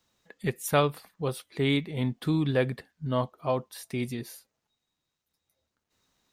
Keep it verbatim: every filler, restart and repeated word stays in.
Itself was played in two-legged knockout stages.